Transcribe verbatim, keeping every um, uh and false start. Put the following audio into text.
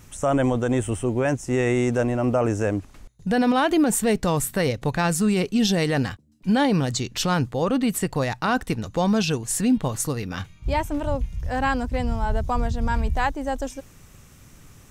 stanemo da nisu subvencije i da ni nam dali zemlju. Da na mladima svet ostaje pokazuje i Željana, najmlađi član porodice koja aktivno pomaže u svim poslovima. Ja sam vrlo rano krenula da pomažem mami i tati zato što